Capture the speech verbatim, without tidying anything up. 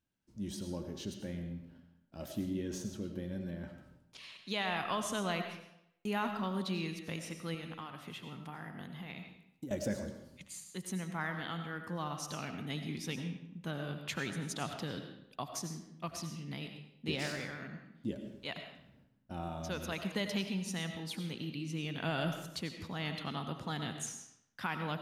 used to look. It's just been a few years since we've been in there. Yeah, also like the arcology is basically an artificial environment, hey? Yeah, exactly. It's it's an environment under a glass dome, and they're using the trees and stuff to oxygen, oxygenate the yes. area. And, yeah. Yeah. Um, so it's like if they're taking samples from the E D Z and Earth to plant on other planets, kind of like